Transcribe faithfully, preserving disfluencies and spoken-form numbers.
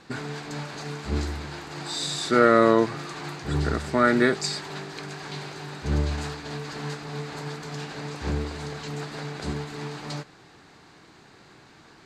So just gotta find it.